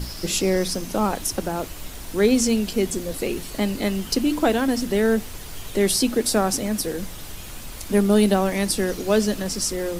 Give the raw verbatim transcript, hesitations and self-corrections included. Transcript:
to share some thoughts about raising kids in the faith. And and to be quite honest, their their secret sauce answer, their million dollar answer wasn't necessarily